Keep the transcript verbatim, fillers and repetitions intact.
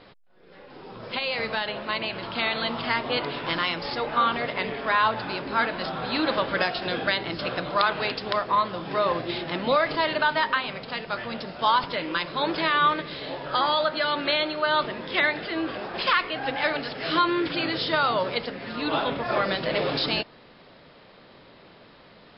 Hey everybody, my name is Karen Lynn Cackett, and I am so honored and proud to be a part of this beautiful production of Rent and take the Broadway tour on the road. And more excited about that, I am excited about going to Boston, my hometown. All of y'all Manuels and Carringtons and Cacketts and everyone, just come see the show. It's a beautiful performance and it will change.